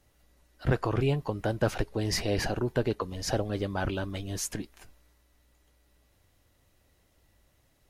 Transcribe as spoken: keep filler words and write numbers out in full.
Recorrían con tanta frecuencia esa ruta que comenzaron a llamarla Main Street.